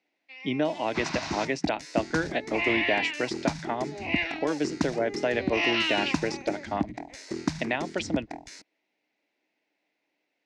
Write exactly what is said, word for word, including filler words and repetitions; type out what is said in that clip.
Email August at august dot thunker at ogilvy dash brisk dot com or visit their website at ogilvy dash brisk dot com. And now for some